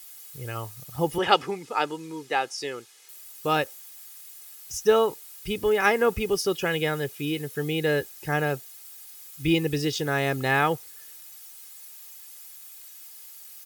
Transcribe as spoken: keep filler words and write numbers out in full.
You know, hopefully I'll be, I'll be moved out soon. But still, people, I know people still trying to get on their feet. And for me to kind of be in the position I am now,